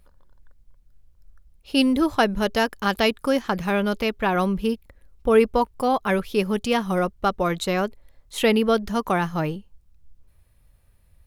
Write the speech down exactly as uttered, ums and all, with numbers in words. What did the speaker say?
সিন্ধু সভ্যতাক আটাইতকৈ সাধাৰণতে প্ৰাৰম্ভিক, পৰিপক্ক আৰু শেহতীয়া হৰপ্পা পৰ্যায়ত শ্ৰেণীবদ্ধ কৰা হয়।